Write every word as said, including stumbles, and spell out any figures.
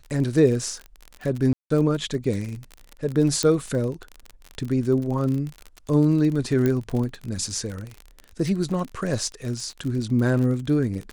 And this had been so much to gain, had been so felt to be the one only material point necessary, that he was not pressed as to his manner of doing it.